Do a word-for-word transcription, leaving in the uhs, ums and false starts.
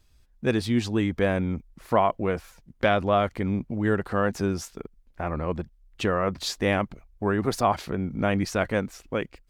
that has usually been fraught with bad luck and weird occurrences. I don't know, the Gerard stamp where he was off in ninety seconds. Like,